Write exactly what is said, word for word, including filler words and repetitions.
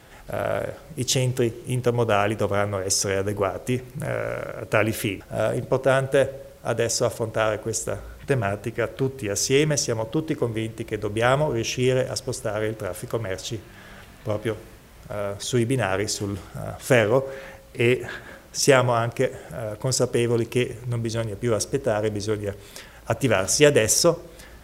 Uh, I centri intermodali dovranno essere adeguati uh, a tali fini. È uh, importante adesso affrontare questa tematica tutti assieme, siamo tutti convinti che dobbiamo riuscire a spostare il traffico merci proprio uh, sui binari, sul uh, ferro, e siamo anche uh, consapevoli che non bisogna più aspettare, bisogna attivarsi adesso